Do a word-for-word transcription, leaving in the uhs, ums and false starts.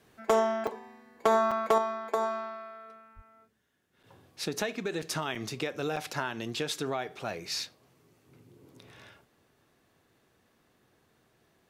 So take a bit of time to get the left hand in just the right place.